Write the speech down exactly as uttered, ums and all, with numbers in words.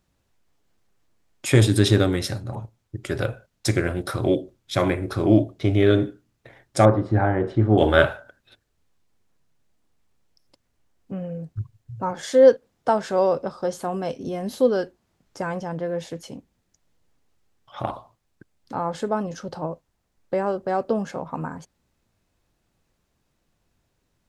确实这些都没想到，就觉得这个人很可恶，小美很可恶，天天都召集其他人欺负我们。嗯，老师到时候要和小美严肃的讲一讲这个事情，好，老师帮你出头，不要不要动手好吗？